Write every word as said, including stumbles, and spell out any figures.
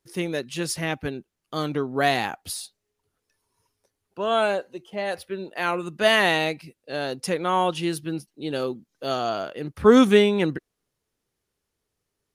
thing that just happened under wraps. But the cat's been out of the bag. Uh, technology has been, you know, uh, improving and